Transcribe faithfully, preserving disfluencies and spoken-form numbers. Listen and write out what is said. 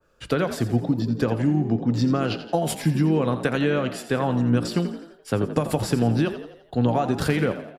tout à l'heure, c'est beaucoup d'interviews, beaucoup d'images en studio, à l'intérieur, et cetera, en immersion. Ça veut pas forcément dire qu'on aura des trailers.